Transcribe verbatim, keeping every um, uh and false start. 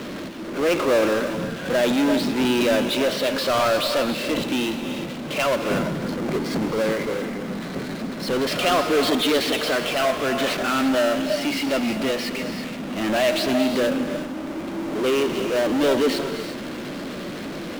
brake rotor, but I used the uh, G S X R seven fifty caliper. So I'm getting some glare here. So this caliper is a G S X R caliper just on the C C W disc, and I actually need to lay, uh, mill this